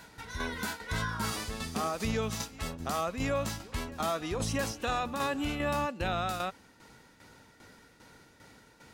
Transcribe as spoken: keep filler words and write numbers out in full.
Adiós, adiós, adiós y hasta mañana.